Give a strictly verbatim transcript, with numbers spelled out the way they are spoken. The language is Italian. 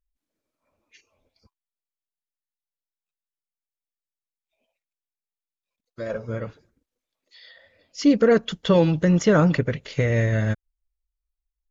Vero, vero. Sì, però è tutto un pensiero anche perché